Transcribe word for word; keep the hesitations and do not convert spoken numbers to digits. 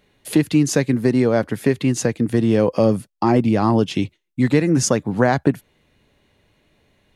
fifteen second video after fifteen second video of ideology. You're getting this like rapid